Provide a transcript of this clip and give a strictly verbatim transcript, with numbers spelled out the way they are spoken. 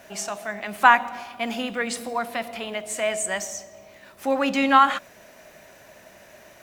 we suffer. In fact, in Hebrews four fifteen it says this, "For we do not